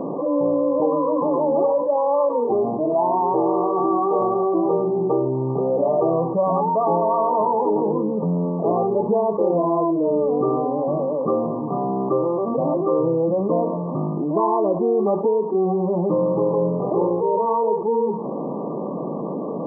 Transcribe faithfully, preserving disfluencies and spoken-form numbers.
While I do my thinking,